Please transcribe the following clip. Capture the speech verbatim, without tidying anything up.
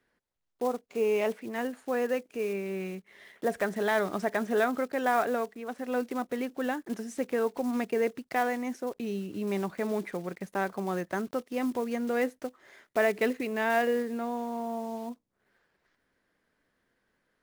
porque al final fue de que las cancelaron, o sea, cancelaron creo que la, lo que iba a ser la última película, entonces se quedó como, me quedé picada en eso y, y me enojé mucho porque estaba como de tanto tiempo viendo esto para que al final no,